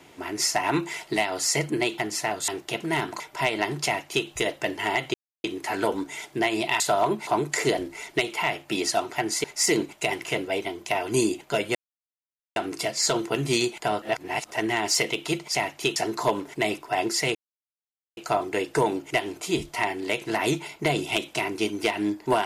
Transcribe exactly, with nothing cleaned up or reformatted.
ประมาณสามแล้วเสร็จในการสร้างเก็บน้ำภายหลังจากที่เกิดปัญหาดินถล่มในอาสองของเขื่อนในท้ายปีสองพันสิบซึ่งการเคลื่อนไหวดังกล่าวนี้ก็ย่อมจะส่งผลดีต่อการพัฒนาเศรษฐกิจจากที่สังคมในแขวงเซกองโดยกงดังที่ทานเล็กไหลได้ให้การยืนยันว่า